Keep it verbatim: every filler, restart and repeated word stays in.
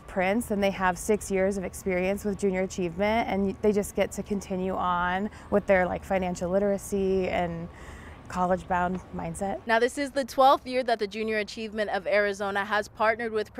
Prince, then they have six years of experience with junior achievement, and they just get to continue on with their like financial literacy and college-bound mindset. Now, this is the twelfth year that the Junior Achievement of Arizona has partnered with